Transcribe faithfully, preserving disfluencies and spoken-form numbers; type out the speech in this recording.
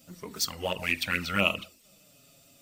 and focus on Walt when he turns around.